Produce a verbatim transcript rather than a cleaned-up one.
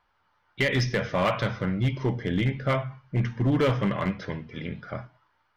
Er ist der Vater von Niko Pelinka und Bruder von Anton Pelinka.